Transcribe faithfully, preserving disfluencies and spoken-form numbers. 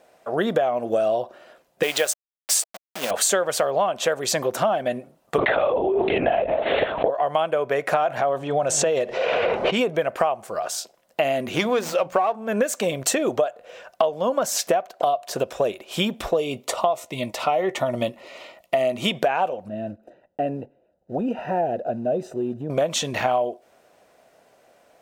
rebound well. They just, you know, service our launch every single time. And Bacot in that, or Armando Bacot, however you want to say it, he had been a problem for us. And he was a problem in this game too. But Aluma stepped up to the plate. He played tough the entire tournament, and he battled, man. And we had a nice lead. You mentioned how